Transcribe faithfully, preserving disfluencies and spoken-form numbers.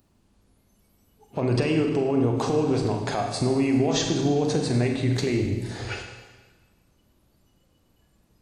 On the day you were born, your cord was not cut, nor were you washed with water to make you clean.